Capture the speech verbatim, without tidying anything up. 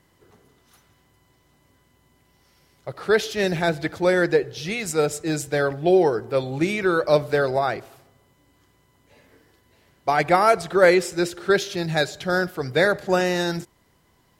A Christian has declared that Jesus is their Lord, the leader of their life. By God's grace, this Christian has turned from their plans